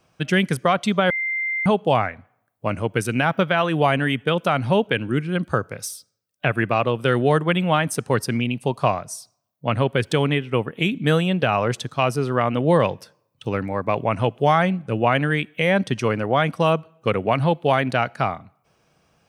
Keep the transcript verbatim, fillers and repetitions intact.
The drink is brought to you by Hope Wine. One Hope is a Napa Valley winery built on hope and rooted in purpose. Every bottle of their award-winning wine supports a meaningful cause. One Hope has donated over eight million dollars to causes around the world. To learn more about One Hope Wine, the winery, and to join their wine club, go to one hope wine dot com.